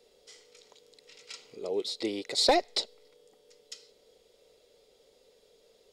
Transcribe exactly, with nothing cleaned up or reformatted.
Loads the cassette.